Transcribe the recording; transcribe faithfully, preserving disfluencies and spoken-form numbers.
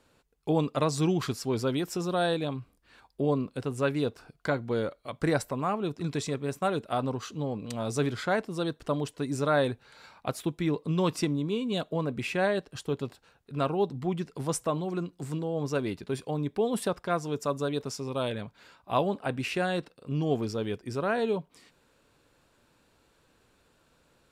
Он разрушит свой завет с Израилем, он этот завет как бы приостанавливает, или точнее приостанавливает, а наруш... ну, завершает этот завет, потому что Израиль отступил, но тем не менее он обещает, что этот народ будет восстановлен в Новом Завете. То есть он не полностью отказывается от завета с Израилем, а он обещает Новый Завет Израилю.